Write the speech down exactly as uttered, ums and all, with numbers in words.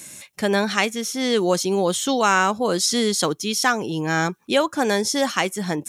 可能孩子是我行我素啊，或者是手机上瘾啊，也有可能是孩子很